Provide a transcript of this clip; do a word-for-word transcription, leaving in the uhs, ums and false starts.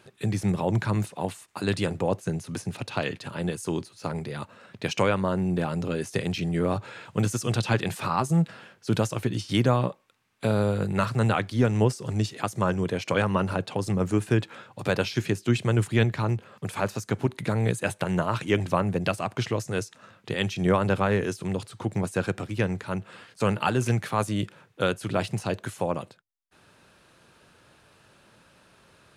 in diesem Raumkampf auf alle, die an Bord sind, so ein bisschen verteilt. Der eine ist so sozusagen der, der Steuermann, der andere ist der Ingenieur. Und es ist unterteilt in Phasen, sodass auch wirklich jeder äh, nacheinander agieren muss und nicht erstmal nur der Steuermann halt tausendmal würfelt, ob er das Schiff jetzt durchmanövrieren kann. Und falls was kaputt gegangen ist, erst danach irgendwann, wenn das abgeschlossen ist, der Ingenieur an der Reihe ist, um noch zu gucken, was er reparieren kann. Sondern alle sind quasi äh, zur gleichen Zeit gefordert.